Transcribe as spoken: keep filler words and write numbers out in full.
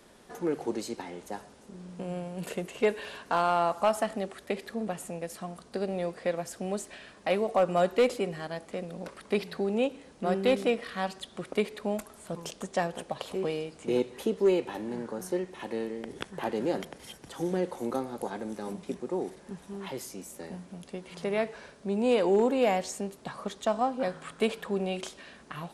품을 고르시 발자. Тэгэхээр гоо сайхны бүтээгдэхүүн бас ингээд сонгодог нь юу гэхээр бас хүмүүс айгүй гой моделийг хараад те нөгөө бүтээгдэхүүний моделийг харж бүтээгдэхүүн судалдаж авч болохгүй. 내 피부에 맞는 것을 바를 바르면 정말 건강하고 아름다운 피부로 할 수 있어요. Тэгэхээр яг миний өөрийн арьсанд тохирж байгаа яг бүтээгдэхүүнийг л авах